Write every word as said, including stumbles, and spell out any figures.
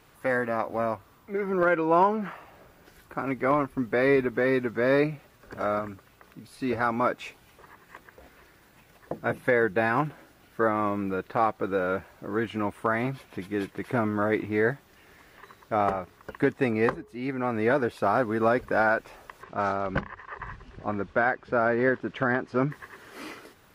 fared out well. Moving right along, kind of going from bay to bay to bay. Um, you see how much I fared down from the top of the original frame to get it to come right here. Uh, good thing is it's even on the other side. We like that. Um, on the back side here, it's a transom.